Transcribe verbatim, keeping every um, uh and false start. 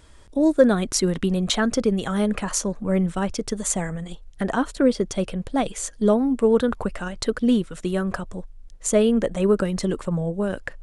All the knights who had been enchanted in the Iron Castle were invited to the ceremony, and after it had taken place, Long, Broad and Quickeye took leave of the young couple, saying that they were going to look for more work.